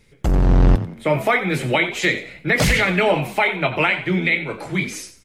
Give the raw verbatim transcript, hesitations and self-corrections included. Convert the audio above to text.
So I'm fighting this white chick. Next thing I know, I'm fighting a black dude named Raquise.